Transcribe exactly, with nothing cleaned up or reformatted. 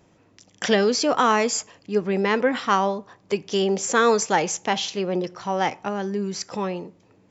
Close your eyes, you'll remember how the game sounds like, especially when you collect a loose coin.